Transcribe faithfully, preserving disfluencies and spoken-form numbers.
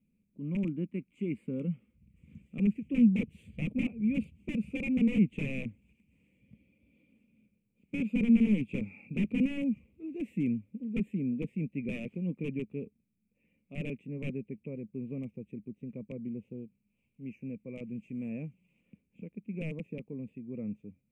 cu noul Detect Chaser am găsit un băț. Acum eu sper să rămân aici. Sper să rămân aici. Dacă nu, îl găsim. Îl găsim. Găsim tigaia, că nu cred eu că are altcineva detectoare în zona asta cel puțin capabilă să mișune pe la adâncimea aia. Așa că tigaia va fi acolo în siguranță.